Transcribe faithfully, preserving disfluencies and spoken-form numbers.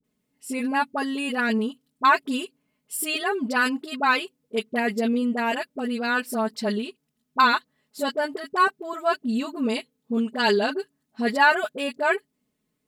सिरनापल्ली रानी आकि सीलम जानकी बाई एकटा जमींदारक परिवारसँ छलीह आ स्वतन्त्रता पूर्वक युगमे हुनका लग हजारो एकड़